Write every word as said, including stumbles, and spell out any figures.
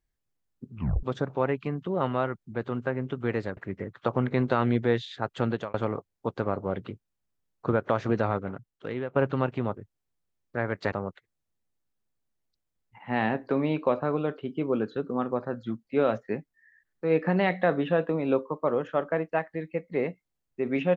বছর পরে কিন্তু আমার বেতনটা কিন্তু বেড়ে যাবে চাকরিতে, তখন কিন্তু আমি বেশ স্বাচ্ছন্দ্যে চলাচল করতে পারবো আর কি, খুব একটা অসুবিধা হবে না। তো এই ব্যাপারে তোমার কি মতে, প্রাইভেট চাকরি মতে? হ্যাঁ, তুমি কথাগুলো ঠিকই বলেছো, তোমার কথা যুক্তিও আছে। তো এখানে একটা বিষয় তুমি লক্ষ্য করো, সরকারি চাকরির ক্ষেত্রে যে বিষয়